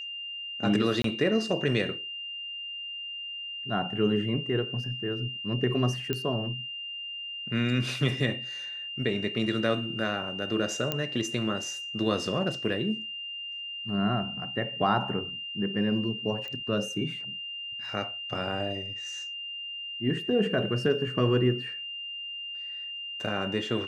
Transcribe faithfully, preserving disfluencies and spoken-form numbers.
A Isso. trilogia inteira ou só o primeiro? Na trilogia inteira, com certeza. Não tem como assistir só um. Hum, Bem, dependendo da, da, da duração, né? Que eles têm umas duas horas por aí. Ah, até quatro, dependendo do corte que tu assiste. Rapaz. E os teus, cara? Quais são os teus favoritos? Tá, deixa eu